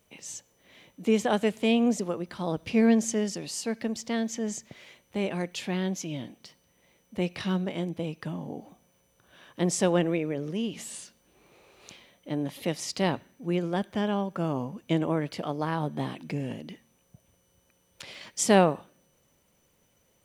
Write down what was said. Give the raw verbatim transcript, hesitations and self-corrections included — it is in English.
These other things, what we call appearances or circumstances, they are transient. They come and they go. And so when we release in the fifth step, we let that all go in order to allow that good. So,